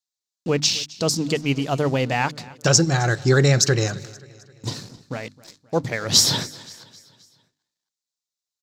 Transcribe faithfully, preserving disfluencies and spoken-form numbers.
which doesn't get me the other way back. Doesn't matter. You're in Amsterdam. Right. Or Paris.